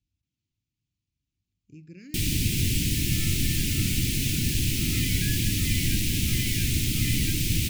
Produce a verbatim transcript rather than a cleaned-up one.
Играем.